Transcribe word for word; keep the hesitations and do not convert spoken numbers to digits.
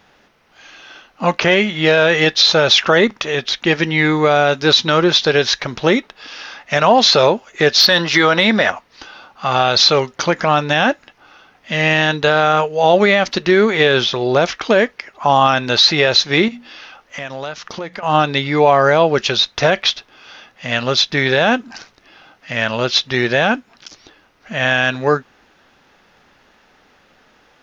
Okay, yeah, it's uh, scraped. It's given you uh, this notice that it's complete, and also it sends you an email. Uh, so click on that, and uh, all we have to do is left click on the C S V and left click on the U R L, which is text, and let's do that, and let's do that, and we're